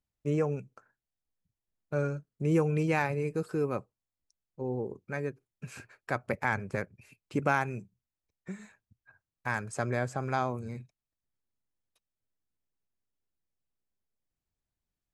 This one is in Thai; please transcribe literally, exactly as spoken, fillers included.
นิยมเออนิยมนิยายนี่ก็คือแบบโอ้น่าจะกลับไปอ่านจากที่บ้านอ่านซ้ำแล้วซ้ำเล่าอย่างเงี้ย